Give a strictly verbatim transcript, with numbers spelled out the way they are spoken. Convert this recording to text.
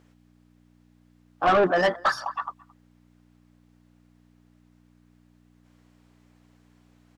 Ah oui, bah là,